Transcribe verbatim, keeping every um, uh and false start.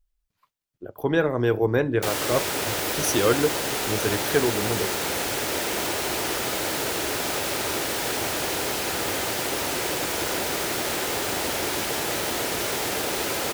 La première armée romaine les rattrape à Fiesole, mais elle est très lourdement battue.